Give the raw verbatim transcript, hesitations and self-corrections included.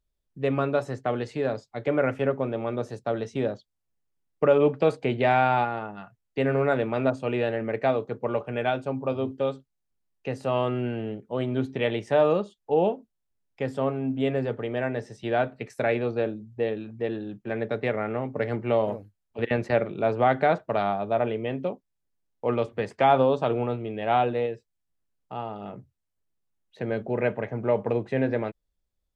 demandas establecidas. ¿A qué me refiero con demandas establecidas? Productos que ya tienen una demanda sólida en el mercado, que por lo general son productos que son o industrializados o que son bienes de primera necesidad extraídos del, del, del planeta Tierra, ¿no? Por ejemplo, podrían ser las vacas para dar alimento, o los pescados, algunos minerales. Uh, se me ocurre, por ejemplo, producciones de